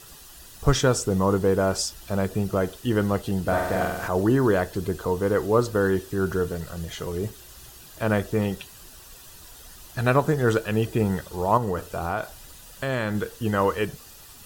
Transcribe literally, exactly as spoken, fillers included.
push us, they motivate us. And I think like even looking back at how we reacted to COVID, it was very fear driven initially. And I think, and I don't think there's anything wrong with that. And, you know, it,